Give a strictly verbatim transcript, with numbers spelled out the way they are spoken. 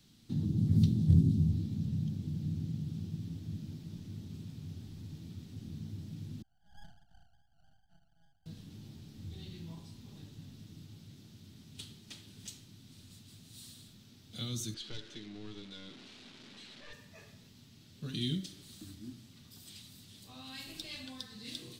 I was expecting more than that. Were you? Mm-hmm. Well, I think they have more to do.